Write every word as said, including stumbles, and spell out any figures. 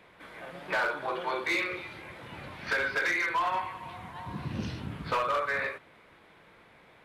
که از قطب الدین سلسله ما سادات